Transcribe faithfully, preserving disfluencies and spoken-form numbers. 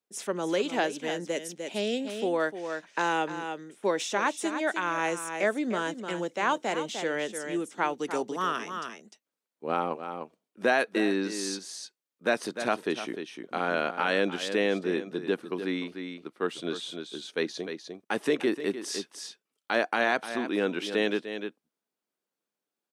from a late husband that's paying for um, for shots in your eyes every month, and without that insurance, you would probably go blind. Wow, wow, that is that's a tough issue. Uh, I understand the the difficulty the person is is facing. I think it, it's it's I I absolutely understand it.